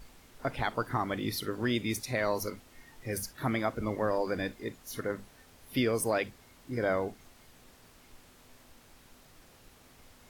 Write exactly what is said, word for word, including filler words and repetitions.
a Capra comedy. You sort of read these tales of his coming up in the world, and it, it sort of feels like, you know,